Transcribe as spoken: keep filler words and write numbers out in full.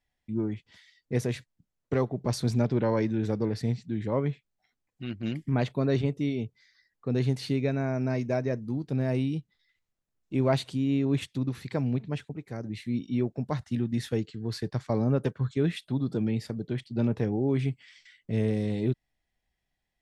essas preocupações naturais aí dos adolescentes, dos jovens, uhum. mas quando a gente, quando a gente chega na, na idade adulta, né, aí eu acho que o estudo fica muito mais complicado, bicho, e, e eu compartilho disso aí que você tá falando, até porque eu estudo também, sabe, eu tô estudando até hoje, é, eu